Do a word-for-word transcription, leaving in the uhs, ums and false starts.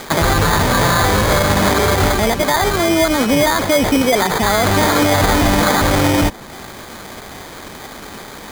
Hola, ¿qué tal? Muy buenos días, soy Silvia Lacha.